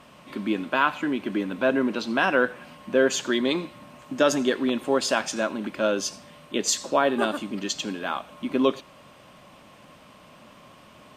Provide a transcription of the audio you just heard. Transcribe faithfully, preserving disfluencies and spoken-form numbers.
You could be in the bathroom, you could be in the bedroom, it doesn't matter. They're screaming. It doesn't get reinforced accidentally because it's quiet enough you can just tune it out. You can look